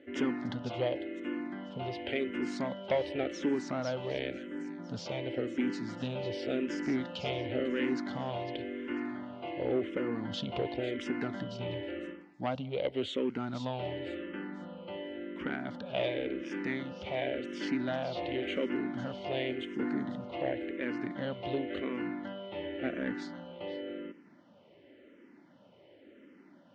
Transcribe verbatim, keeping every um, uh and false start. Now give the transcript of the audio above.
Jump into the drought. From this painful thoughts, not suicide, I ran. The sound of her beaches, then the sun's spirit came, her rays calmed. O Pharaoh, she proclaimed seductively, why do you ever so dine alone? Craft as day passed, she laughed, you're troubled. Her flames flickered and cracked as the air blew calm. I asked,